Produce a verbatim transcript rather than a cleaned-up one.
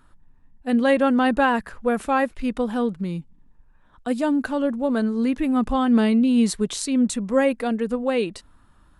and laid on my back where five people held me, a young colored woman leaping upon my knees which seemed to break under the weight.